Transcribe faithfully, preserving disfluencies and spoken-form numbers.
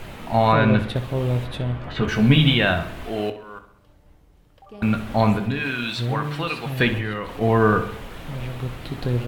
on social media or on the news or a political figure or